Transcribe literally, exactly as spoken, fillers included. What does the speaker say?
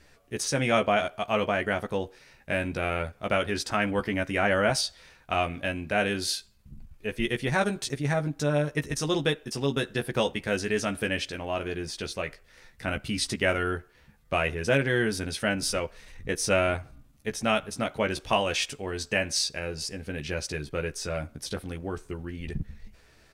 It's semi-autobiographical and uh, about his time working at the I R S. Um, and that is, if you if you haven't if you haven't, uh, it, it's a little bit it's a little bit difficult because it is unfinished and a lot of it is just like kind of pieced together by his editors and his friends. So it's uh it's not it's not quite as polished or as dense as Infinite Jest is, but it's uh it's definitely worth the read.